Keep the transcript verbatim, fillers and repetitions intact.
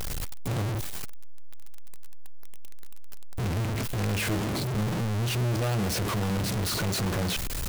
Ich würde nicht mehr sagen, dass der Kommunismus ganz und ganz